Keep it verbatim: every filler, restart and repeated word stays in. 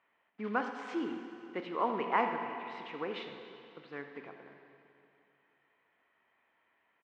You must see that you only aggravate your situation, observed the governor.